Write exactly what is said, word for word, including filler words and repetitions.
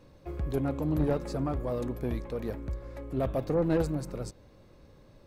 de una comunidad que se llama Guadalupe Victoria. La patrona es Nuestra